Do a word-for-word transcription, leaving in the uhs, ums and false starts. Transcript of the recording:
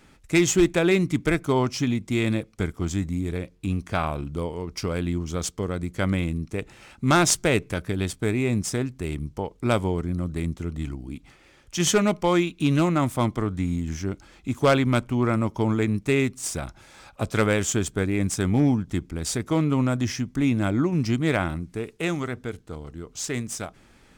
che i suoi talenti precoci li tiene, per così dire, in caldo, cioè li usa sporadicamente, ma aspetta che l'esperienza e il tempo lavorino dentro di lui. Ci sono poi i non enfant prodige, i quali maturano con lentezza, attraverso esperienze multiple, secondo una disciplina lungimirante e un repertorio senza